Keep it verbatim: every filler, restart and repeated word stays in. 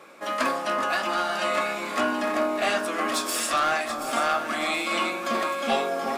Am I ever to find my way?